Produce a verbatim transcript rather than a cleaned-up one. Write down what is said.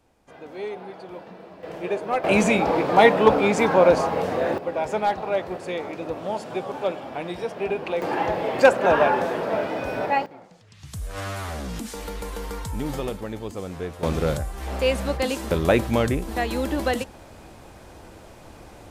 The way in which you look, it is not easy. It might look easy for us, but as an actor, I could say it is the most difficult, and he just did it like just like that. News all twenty-four seven ಬೇಕು ಅಂದ್ರೆ Facebook ಅಲ್ಲಿ like ಮಾಡಿ, YouTube ಅಲ್ಲಿ